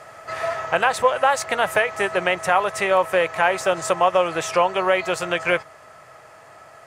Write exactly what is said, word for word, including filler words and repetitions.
And that's what that's going to affect the, the mentality of uh, Kaiser and some other of the stronger riders in the group.